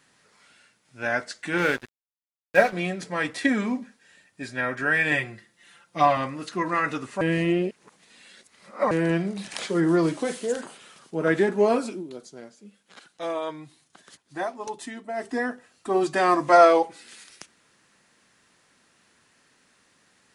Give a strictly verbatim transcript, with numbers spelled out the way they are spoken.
That's good. That means my tube is now draining. Um, let's go around to the front and show you really quick here. What I did was, ooh, that's nasty. Um, that little tube back there goes down about